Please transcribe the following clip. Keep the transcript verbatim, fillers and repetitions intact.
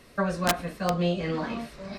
was what fulfilled me in life.